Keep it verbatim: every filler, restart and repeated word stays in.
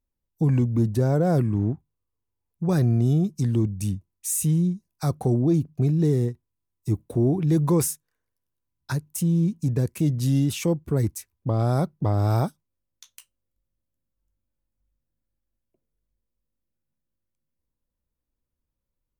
olùgbèjà aráàlú wà ní ìlòdì sí akọ̀wé ìpínlẹ̀ èkó lagos àti ìdàkejì shoprite pàápàá.